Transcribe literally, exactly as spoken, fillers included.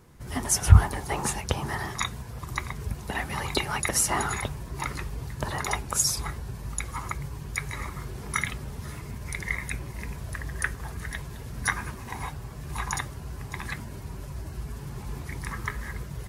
And this is one of the things that came in it. But I really do like the sound that it makes.